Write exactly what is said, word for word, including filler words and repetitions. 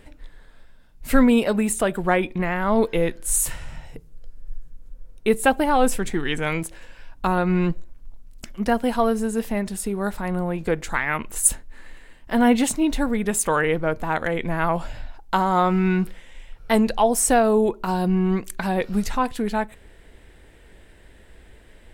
For me, at least like right now, it's it's Deathly Hallows for two reasons. Um, Deathly Hallows is a fantasy where finally good triumphs. And I just need to read a story about that right now. Um, and also, um, uh, we talked, we talked,